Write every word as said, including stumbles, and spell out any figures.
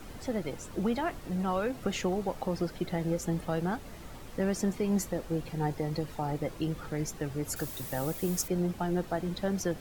consider this. We don't know for sure what causes cutaneous lymphoma. There are some things that we can identify that increase the risk of developing skin lymphoma, but in terms of